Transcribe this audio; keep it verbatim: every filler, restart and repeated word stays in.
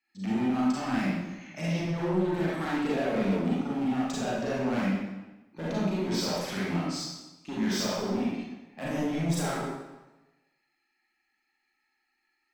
Do me one time, and you know you're going to crank it out in the week leading up to that deadline. But don't give yourself three months. Give yourself a week, and then use that